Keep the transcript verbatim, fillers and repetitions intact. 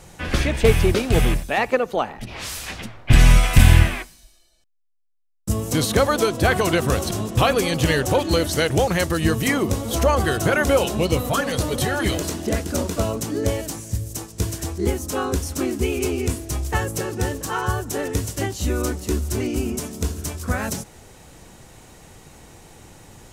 ShipShape T V will be back in a flash. Discover the Deco difference. Highly engineered boat lifts that won't hamper your view. Stronger, better built with the finest materials. Deco boat lifts. Lifts boats with ease. Faster than others. That's sure to please. Crafts.